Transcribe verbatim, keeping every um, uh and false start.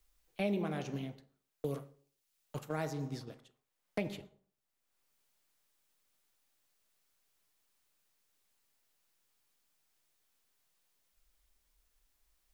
any management for authorizing this lecture. Thank you.